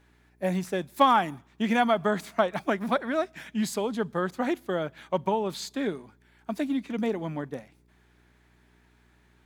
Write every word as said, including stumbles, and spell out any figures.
And he said, fine, you can have my birthright. I'm like, what, really? You sold your birthright for a, a bowl of stew? I'm thinking you could have made it one more day.